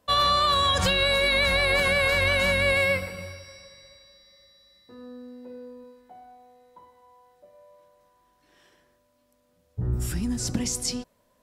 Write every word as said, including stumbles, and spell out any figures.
Вы нас простите.